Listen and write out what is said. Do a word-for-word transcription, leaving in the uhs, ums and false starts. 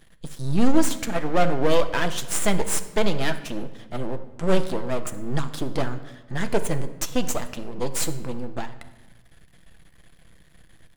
If you was to try to run away, I should send it spinning after you, and it would break your legs and knock you down, and I could send the Tiggs after you, and they'd soon bring you back.